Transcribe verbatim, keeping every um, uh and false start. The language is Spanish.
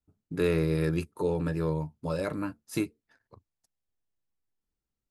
de disco medio moderna, sí.